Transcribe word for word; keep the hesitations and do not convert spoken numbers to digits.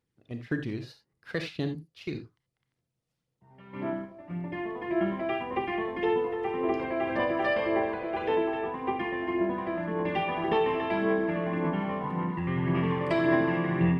introduce Christian Chu.